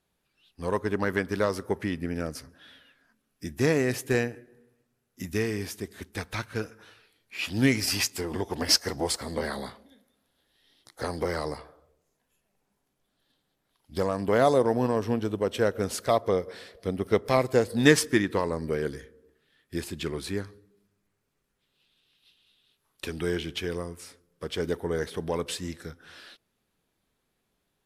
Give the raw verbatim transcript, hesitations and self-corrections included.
Noroc că te mai ventilează copiii dimineața. Ideea este, ideea este că te atacă și nu există lucru mai scârbos ca îndoiala. Ca îndoiala. De la îndoială românul ajunge după aceea când scapă, pentru că partea nespirituală a îndoielii este gelozia. Te îndoiești de ceilalți, după aceea de acolo este o boală psihică.